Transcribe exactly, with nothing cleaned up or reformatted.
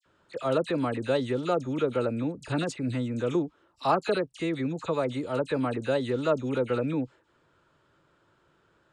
ಅಳತೆ ಮಾಡಿದ ಎಲ್ಲ ದೂರಗಳನ್ನು ಧನಚಿಹ್ನೆಯಿಂದಲೂ, ಆಕರಕ್ಕೆ ವಿಮುಖವಾಗಿ ಅಳತೆ ಮಾಡಿದ ಎಲ್ಲ ದೂರಗಳನ್ನು